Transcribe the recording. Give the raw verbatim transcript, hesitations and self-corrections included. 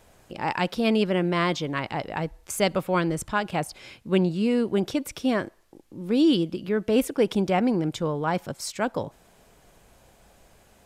I, I can't even imagine. I, I, I said before on this podcast, when you when kids can't read, you're basically condemning them to a life of struggle.